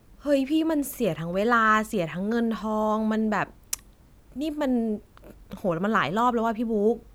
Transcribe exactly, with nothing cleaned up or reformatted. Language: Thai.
เฮ้ยพี่มันเสียทั้งเวลาเสียทั้งเงินทองมันแบบนี่มันโหมันหลายรอบแล้วว่าพี่บุ๊ก